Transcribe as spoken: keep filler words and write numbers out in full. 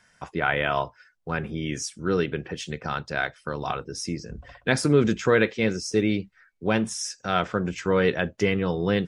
off the I L when he's really been pitching to contact for a lot of the season. Next, we'll move Detroit at Kansas City. Wentz uh, from Detroit at Daniel Lynch.